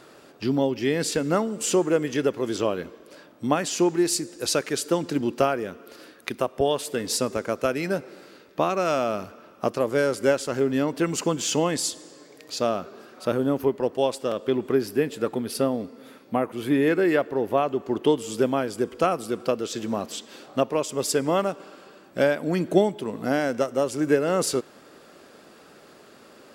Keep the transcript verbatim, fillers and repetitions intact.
de uma audiência não sobre a medida provisória, mas sobre esse, essa questão tributária que está posta em Santa Catarina, para, através dessa reunião, termos condições. Essa, essa reunião foi proposta pelo presidente da comissão, Marcos Vieira, e aprovado por todos os demais deputados, deputado Arcide Matos. Na próxima semana, é, um encontro, né, das lideranças